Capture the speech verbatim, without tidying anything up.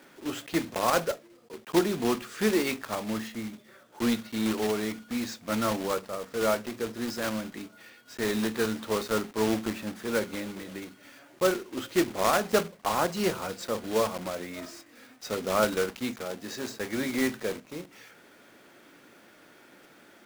उसके बाद थोड़ी बहुत फिर एक खामोशी हुई थी और एक पीस बना हुआ था। फिर आर्टिकल तीन सौ सत्तर से लिटिल थोड़ा सा प्रोवोकेशन फिर अगेन मिली, पर उसके बाद जब आज ये हादसा हुआ हमारी इस सरदार लड़की का, जिसे सेग्रीगेट करके